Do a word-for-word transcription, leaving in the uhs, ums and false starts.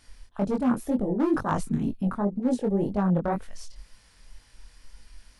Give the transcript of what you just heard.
I did not sleep a wink last night and cried miserably down to breakfast.